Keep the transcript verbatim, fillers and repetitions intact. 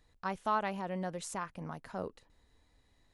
I thought I had another sack in my coat.